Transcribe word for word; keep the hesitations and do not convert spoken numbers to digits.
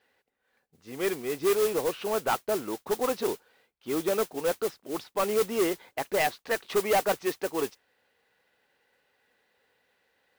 জিমের মেঝের ওই রহস্যময় দাগটা লক্ষ্য করেছো? কেউ যেন কোনো একটা স্পোর্টস পানীয় দিয়ে একটা অ্যাবস্ট্রাক্ট ছবি আঁকার চেষ্টা করেছে।